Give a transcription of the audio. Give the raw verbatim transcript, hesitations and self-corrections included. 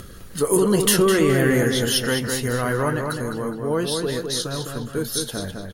The only Tory areas of strength here ironically were Worsley itself and Boothstown.